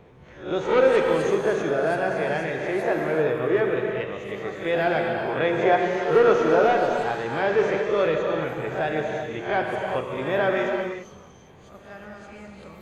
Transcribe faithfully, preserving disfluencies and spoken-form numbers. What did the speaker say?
Los foros de consultas ciudadanas serán el seis al nueve de noviembre, en los que se espera la concurrencia de los ciudadanos, además de sectores como empresarios y sindicatos. Por primera vez